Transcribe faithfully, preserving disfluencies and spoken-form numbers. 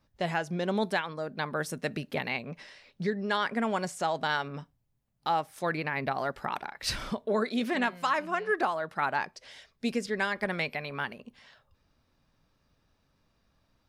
that has minimal download numbers at the beginning, you're not going to want to sell them a forty-nine dollars product or even a five hundred dollars product because you're not going to make any money.